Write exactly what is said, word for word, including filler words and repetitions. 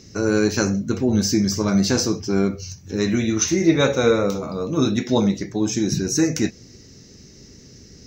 сейчас дополню своими словами. Сейчас вот люди ушли, ребята, ну, дипломники получили свои оценки.